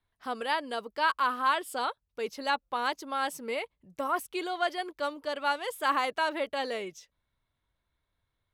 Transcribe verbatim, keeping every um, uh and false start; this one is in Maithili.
हमरा नबका आहारसँ पछिला पाँच मासमे दश किलो वजन कम करबामे सहायता भेटल अछि।